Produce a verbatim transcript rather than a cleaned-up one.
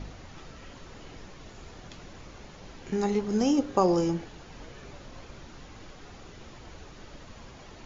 наливные полы.